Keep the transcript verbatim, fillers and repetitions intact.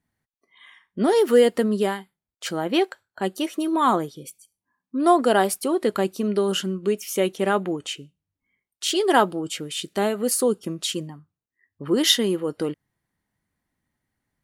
Но и в этом я человек, каких немало есть. Много растет и каким должен быть всякий рабочий. Чин рабочего считаю высоким чином. Выше его только